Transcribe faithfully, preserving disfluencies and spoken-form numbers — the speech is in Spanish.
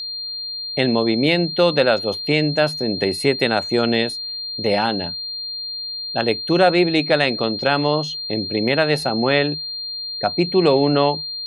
El movimiento de las doscientas treinta y siete naciones de Ana. La lectura bíblica la encontramos en Primera de Samuel, capítulo uno,